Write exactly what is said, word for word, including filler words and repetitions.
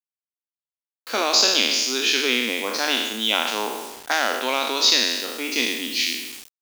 克劳森纽斯是位于美国加利福尼亚州埃尔多拉多县的一个非建制地区。